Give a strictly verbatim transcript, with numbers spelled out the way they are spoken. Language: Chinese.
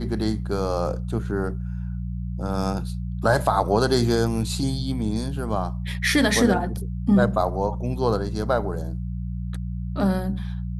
这个这个就是，呃，来法国的这些新移民是吧？是的，是的，或者是在嗯。法国工作的这些外国人。嗯，